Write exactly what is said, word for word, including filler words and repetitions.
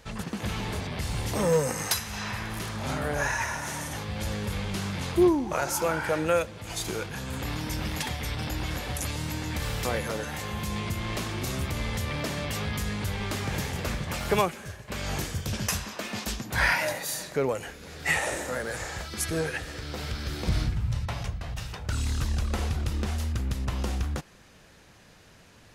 All right. Woo. Last one coming up. Let's do it. All right, Hunter. Come on. Nice. Good one. All right, man. Let's do it.